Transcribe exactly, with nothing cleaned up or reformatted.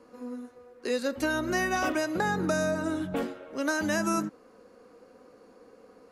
There's a time that I remember when I never